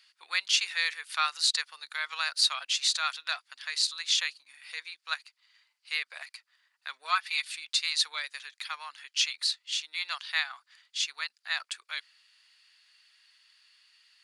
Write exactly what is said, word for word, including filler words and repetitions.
but when she heard her father's step on the gravel outside, she started up and, hastily shaking her heavy black hair back and wiping a few tears away that had come on her cheeks, she knew not how, she went out to open.